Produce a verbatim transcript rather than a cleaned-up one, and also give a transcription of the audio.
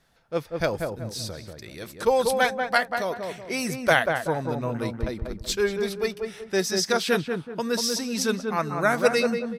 of health, health and safety. Of course, Matt Babcock is back from the non-league paper too this week. There's discussion on the season unravelling,